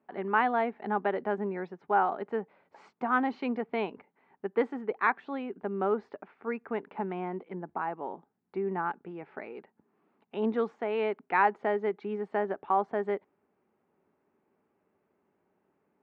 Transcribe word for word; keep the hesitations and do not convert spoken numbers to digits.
in my life, and I'll bet it does in yours as well. It's astonishing to think that this is the, actually the most frequent command in the Bible. Do not be afraid. Angels say it, God says it, Jesus says it, Paul says it.